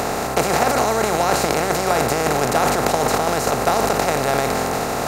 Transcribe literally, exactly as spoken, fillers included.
If you haven't already watched the interview I did with Doctor Paul Thomas about the pandemic,